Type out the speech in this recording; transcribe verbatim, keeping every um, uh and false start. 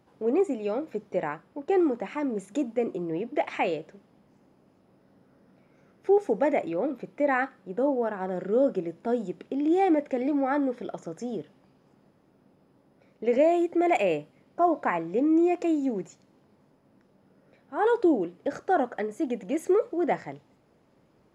ونزل يوم في الترعة وكان متحمس جدا إنه يبدأ حياته. فوفو بدأ يوم في الترعة يدور على الراجل الطيب اللي ياما اتكلموا عنه في الأساطير، لغاية ما لقاه قوقع اللمني يا كيودي. على طول اخترق أنسجة جسمه ودخل.